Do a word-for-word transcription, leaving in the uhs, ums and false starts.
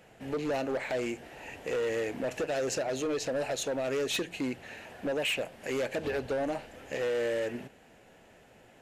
Puntland waxay martida ay casuumaysaa madaxda Soomaaliyeed shirkii madasha ayaa ka dhici doona